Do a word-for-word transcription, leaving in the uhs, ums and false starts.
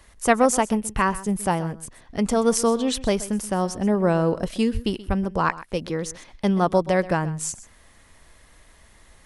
Several seconds passed in silence, until the soldiers placed themselves in a row a few feet from the black figures and leveled their guns.